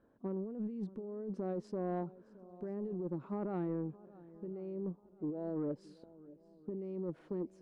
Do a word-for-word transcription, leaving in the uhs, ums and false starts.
On one of these boards I saw, branded with a hot iron, the name Walrus, the name of Flint's